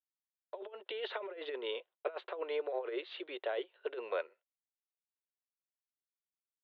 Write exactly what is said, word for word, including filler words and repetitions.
अवन्ती साम्रायजोनि राजथावनि महरै सिबिथाय होदोंमोन।